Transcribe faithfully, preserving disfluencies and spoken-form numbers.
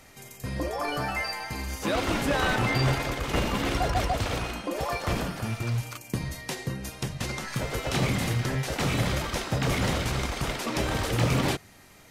Selfie time!